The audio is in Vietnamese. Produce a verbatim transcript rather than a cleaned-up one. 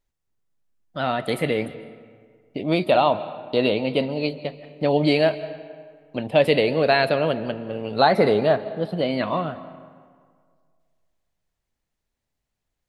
Ờ, chạy xe điện. Chị biết chỗ đó không? Chạy điện ở trên cái, cái nhân công viên á. Mình thuê xe điện của người ta, xong đó mình mình mình, mình lái xe điện á, nó xe điện nhỏ à.